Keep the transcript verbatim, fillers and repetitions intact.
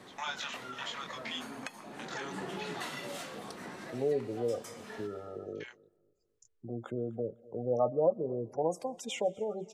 Là, tiens, je vais chercher ma copine. Très bien. Bon, ben voilà. Donc, euh, donc euh, bon, on verra bien. Mais pour l'instant, tu sais, je suis un peu en rythme.